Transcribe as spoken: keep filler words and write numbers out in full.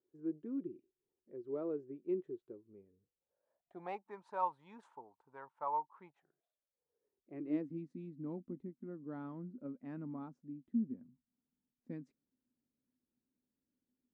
is the duty, as well as the interest of men, to make themselves useful to their fellow creatures. And as he sees no particular grounds of animosity to them, since